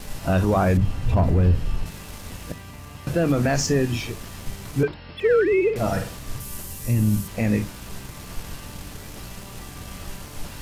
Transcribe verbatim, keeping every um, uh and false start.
uh, who I had taught with. Sent them a message that, uh, and and it